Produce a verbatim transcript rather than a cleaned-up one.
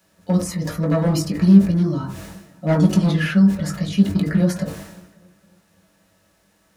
Отсвет в лобовом стекле и поняла. Водитель решил проскочить перекресток.